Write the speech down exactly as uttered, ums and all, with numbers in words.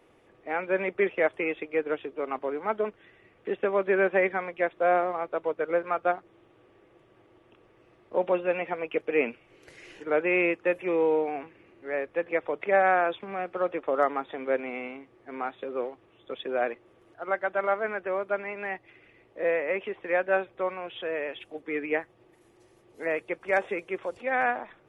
Εάν δεν υπήρχε αυτή η συγκέντρωση των απορριμμάτων, πιστεύω ότι δεν θα είχαμε και αυτά τα αποτελέσματα όπως δεν είχαμε και πριν. Δηλαδή τέτοιου, ε, τέτοια φωτιά, ας πούμε, πρώτη φορά μας συμβαίνει εμάς εδώ στο Σιδάρι. Αλλά καταλαβαίνετε, όταν είναι, ε, έχεις τριάντα τόνους ε, σκουπίδια ε, και πιάσει εκεί φωτιά,